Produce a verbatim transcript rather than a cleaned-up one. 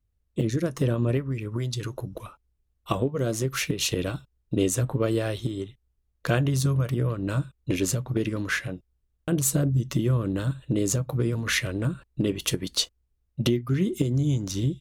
Enjura teramara obwire bwingi erikugwa. Ahu buraze kusheshera neeza kuba yahiire kandi eizooba ryona niriza kuba ery'omushana kandi sabiiti yoona neeza kuba ey'omushana n'ebicu bikye. Diguri enyingi